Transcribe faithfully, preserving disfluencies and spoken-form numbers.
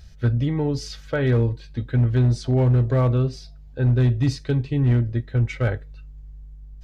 The demos failed to convince Warner Brothers, and they discontinued the contract.